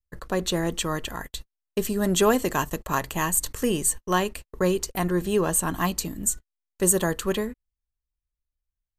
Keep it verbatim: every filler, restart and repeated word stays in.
by Jared George Art. If you enjoy the Gothic Podcast, please like, rate, and review us on iTunes. Visit our Twitter,